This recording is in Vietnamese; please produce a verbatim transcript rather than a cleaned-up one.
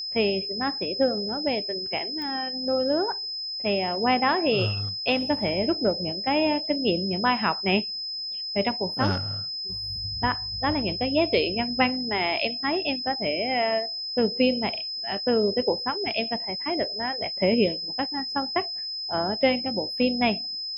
thì nó sẽ thường nói về tình cảm à, đôi lứa. Thì à, qua đó thì à, em có thể rút được những cái kinh nghiệm, những bài học này về trong cuộc sống. à, Đó, đó là những cái giá trị nhân văn mà em thấy em có thể à, từ phim mà à, từ cái cuộc sống mà em có thể thấy được nó để thể hiện một cách à, sâu sắc ở trên cái bộ phim này.